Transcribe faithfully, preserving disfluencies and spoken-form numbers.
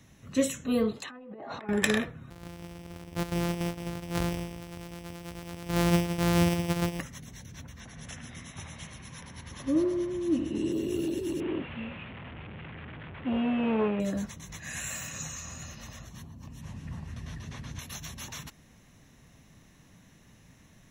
just be a tiny bit harder. Ooh. Yeah.